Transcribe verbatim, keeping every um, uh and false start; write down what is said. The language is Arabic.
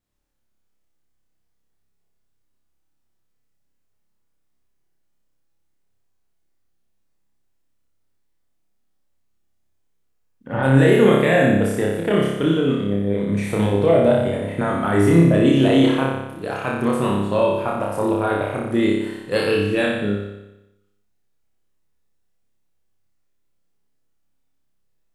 هنلاقي له مكان، بس هي الفكرة مش كل يعني مش في الموضوع ده، يعني احنا عايزين بديل لأي حد، حد مثلا مصاب، حد حصل له حاجة، حد غاب.